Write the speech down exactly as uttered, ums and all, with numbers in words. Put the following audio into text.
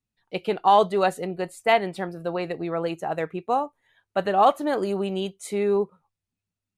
It can all do us in good stead in terms of the way that we relate to other people, but that ultimately we need to